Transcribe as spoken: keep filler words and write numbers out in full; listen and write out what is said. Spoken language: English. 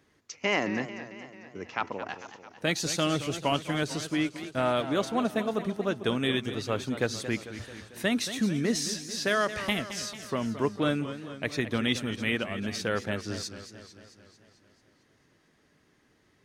ten with a capital F. Thanks to Sonos for sponsoring us this week. Uh, we also want to thank all the people that donated to the Slashfilmcast this week. Thanks to Miss Sarah Pants from Brooklyn. Actually, a donation was made on Miss Sarah Pants'